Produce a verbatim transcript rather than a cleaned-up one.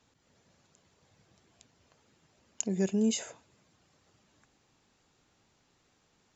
вернись в